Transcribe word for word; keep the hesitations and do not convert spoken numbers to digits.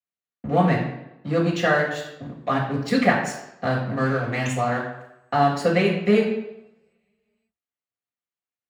woman, you'll be charged by, with two counts of murder or manslaughter. Um, so they they